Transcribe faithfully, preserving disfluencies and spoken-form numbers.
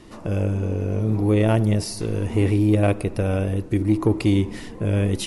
uh, gueanez herriak eta et publikoki uh,